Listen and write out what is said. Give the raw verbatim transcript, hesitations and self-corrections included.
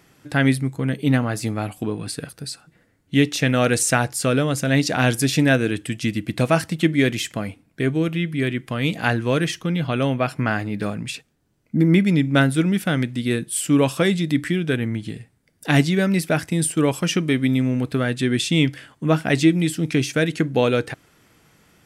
تمیز میکنه، اینم از این ور خوبه واسه اقتصاد. یه چنار صد ساله مثلا هیچ ارزشی نداره تو جی دی پی تا وقتی که بیاریش پایین، ببری بیاری پایین، الوارش کنی، حالا اون وقت معنی دار میشه. میبینید منظور میفهمید دیگه، سوراخ‌های جی دی پی رو داره میگه. عجیبم نیست وقتی این سوراخ‌هاشو ببینیم و متوجه بشیم، اون وقت عجیب نیست اون کشوری که بالاتر